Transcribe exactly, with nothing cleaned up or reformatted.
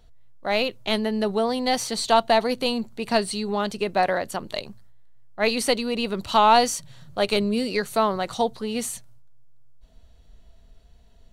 right? And then the willingness to stop everything because you want to get better at something, right? You said you would even pause, like, and mute your phone, like, hold please.